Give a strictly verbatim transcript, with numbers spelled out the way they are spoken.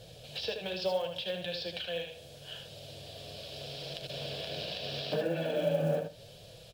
Cette maison tienne de secrets.